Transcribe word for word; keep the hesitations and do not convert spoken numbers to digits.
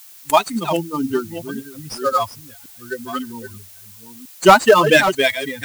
watching the home run derby, we're going to start off. We're going to roll. Josh Allen back to back.